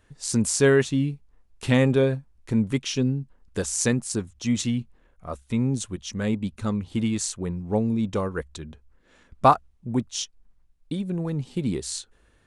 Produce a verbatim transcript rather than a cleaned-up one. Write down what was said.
Sincerity, candour, conviction, the sense of duty are things which may become hideous when wrongly directed, but which, even when hideous,